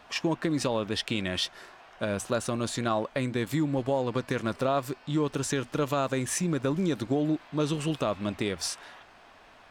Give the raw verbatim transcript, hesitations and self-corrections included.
com a camisola das esquinas. A seleção nacional ainda viu uma bola bater na trave e outra ser travada em cima da linha de golo, mas o resultado manteve-se.